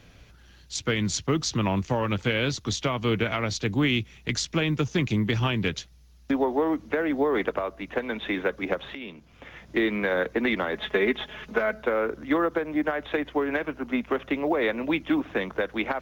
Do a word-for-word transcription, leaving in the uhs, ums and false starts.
Spain's spokesman on foreign affairs, Gustavo de Aristegui, explained the thinking behind it. We were wor very worried about the tendencies that we have seen in uh, in the United States, that uh, Europe and the United States were inevitably drifting away. And we do think that we have